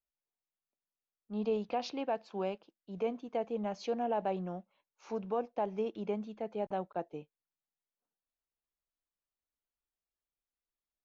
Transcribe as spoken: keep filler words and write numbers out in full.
Nire ikasle batzuek identitate nazionala baino futbol talde identitatea daukate.